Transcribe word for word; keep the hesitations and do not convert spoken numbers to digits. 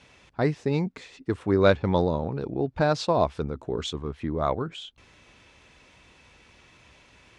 I think if we let him alone, it will pass off in the course of a few hours.